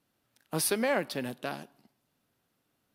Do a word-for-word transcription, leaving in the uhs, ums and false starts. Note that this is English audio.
A Samaritan at that.